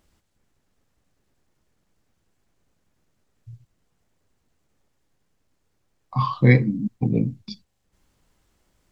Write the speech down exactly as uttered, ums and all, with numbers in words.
أخ.